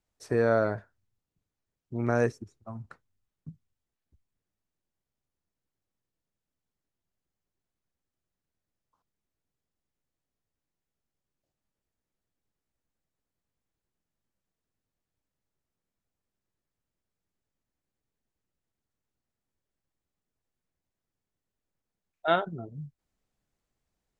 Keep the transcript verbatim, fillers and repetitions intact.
sea una decisión. Ah, no.